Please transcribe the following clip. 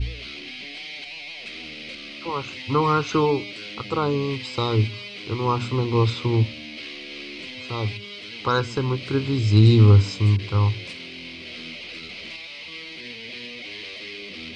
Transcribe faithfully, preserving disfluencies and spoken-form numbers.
Não acho, não acho atraente, sabe? Eu não acho um negócio, sabe? Parece ser muito previsível, assim, então.